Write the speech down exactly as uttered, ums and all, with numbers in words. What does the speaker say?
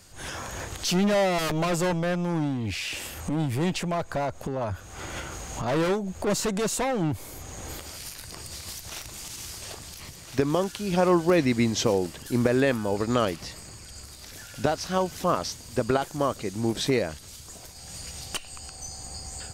Tinha mais ou menos uns vinte macacos lá. Aí eu consegui só um. The monkey had already been sold in Belém overnight. That's how fast the black market moves here.